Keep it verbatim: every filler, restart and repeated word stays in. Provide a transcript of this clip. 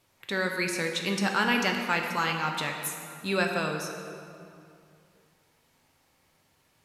Director of Research into Unidentified Flying Objects, U F Os.